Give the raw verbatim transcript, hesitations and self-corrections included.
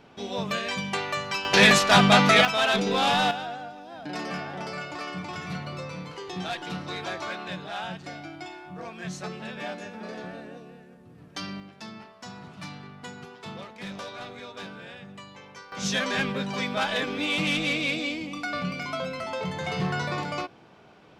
De esta patria paraguaya, la yuca y la pendelaya, promesa de ver de ver. Porque joga vio bebé, se me embucuima en mí.